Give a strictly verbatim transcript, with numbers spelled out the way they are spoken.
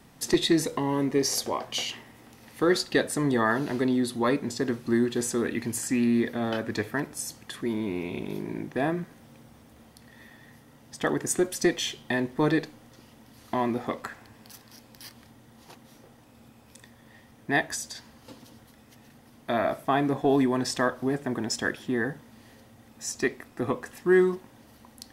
Stitches on this swatch. First, get some yarn. I'm going to use white instead of blue just so that you can see uh, the difference between them. Start with a slip stitch and put it on the hook. Next, uh, find the hole you want to start with. I'm going to start here. Stick the hook through,